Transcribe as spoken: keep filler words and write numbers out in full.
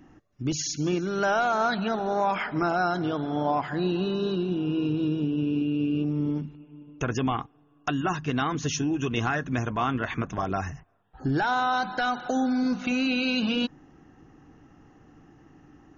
बिस्मिल्लाहिर्रहमानिर्रहीम। तर्जमा, अल्लाह के नाम से शुरू जो निहायत मेहरबान रहमत वाला है। ला तकुम फीही